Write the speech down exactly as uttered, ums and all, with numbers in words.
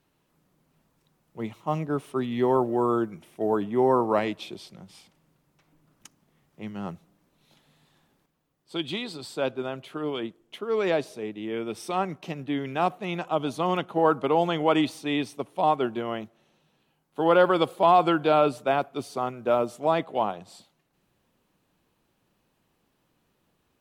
We hunger for your word, for your righteousness. Amen. So Jesus said to them, Truly, truly I say to you, the Son can do nothing of his own accord, but only what he sees the Father doing. For whatever the Father does, that the Son does likewise.